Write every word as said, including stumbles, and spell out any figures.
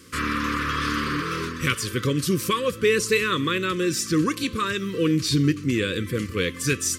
Herzlich willkommen zu VfB S D R. Mein Name ist Ricky Palm und mit mir im Fanprojekt sitzt